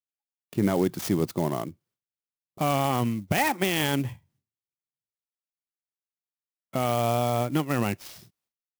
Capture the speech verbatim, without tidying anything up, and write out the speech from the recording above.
Cannot wait to see what's going on. Um, Batman. Uh, no, never mind.